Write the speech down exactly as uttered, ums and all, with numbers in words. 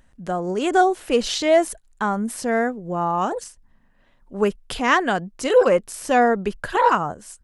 The little fish's answer was, "We cannot do it, sir, because..."